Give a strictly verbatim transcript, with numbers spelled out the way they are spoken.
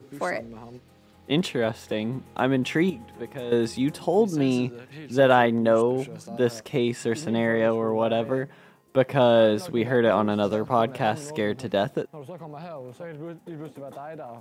for it. Interesting. I'm intrigued because you told me that I know this case or scenario or whatever because we heard it on another podcast, Scared to Death.